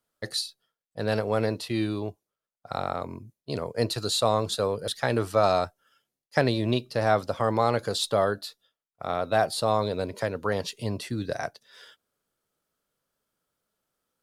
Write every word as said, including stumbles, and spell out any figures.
and then it went into, um, you know, into the song. So it's kind of, uh, kind of unique to have the harmonica start uh, that song and then kind of branch into that.